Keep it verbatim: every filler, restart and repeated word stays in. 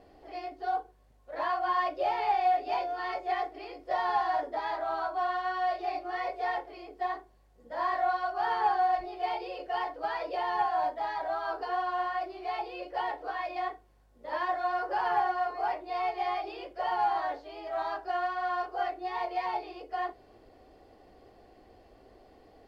Сестрицу проводил, есть моя сестрица, здорова, есть моя сестрица, здорова, невелика твоя дорога, невелика твоя дорога, хоть невелика, широка, хоть невелика.